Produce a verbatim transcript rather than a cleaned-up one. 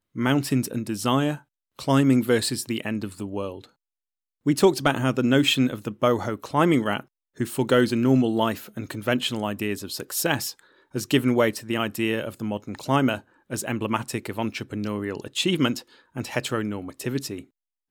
Mountains and Desire, Climbing versus the End of the World. We talked about how the notion of the boho climbing rat, who forgoes a normal life and conventional ideas of success, has given way to the idea of the modern climber as emblematic of entrepreneurial achievement and heteronormativity.